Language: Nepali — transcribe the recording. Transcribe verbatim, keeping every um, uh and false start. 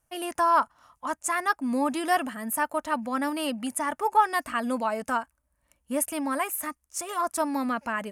तपाईँले त अचानक मोड्युलर भान्साकोठा बनाउने विचार पो गर्न थाल्नुभयो त! यसले मलाई साँच्चै अचम्ममा पाऱ्यो।